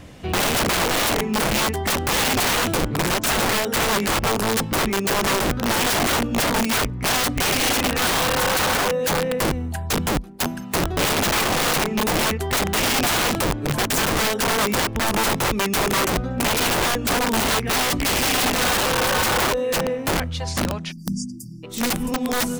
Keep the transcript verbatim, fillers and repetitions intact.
Purchase your trust.